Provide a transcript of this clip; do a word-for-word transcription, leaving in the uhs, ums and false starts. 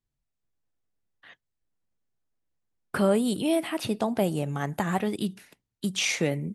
可以，因为它其实东北也蛮大，它就是一一圈，